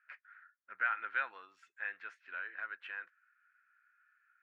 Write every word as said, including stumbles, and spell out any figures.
about novellas and just, you know, have a chance